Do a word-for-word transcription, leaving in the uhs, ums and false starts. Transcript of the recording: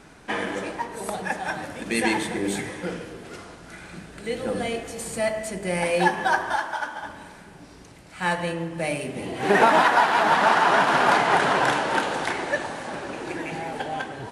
At the one time. The baby excuse. Little late to set today. Having baby.